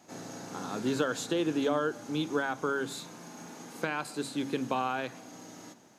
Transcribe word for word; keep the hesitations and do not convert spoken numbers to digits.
Uh, these are state-of-the-art meat wrappers, fastest you can buy.